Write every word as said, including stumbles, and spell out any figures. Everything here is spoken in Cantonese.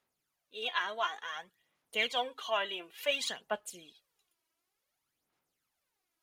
以眼還眼，這種概念非常不智